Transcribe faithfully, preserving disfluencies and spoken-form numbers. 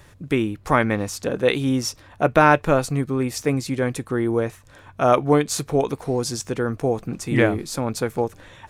be Prime Minister, that he's a bad person who believes things you don't agree with, uh, won't support the causes that are important to you, yeah. so on and so forth.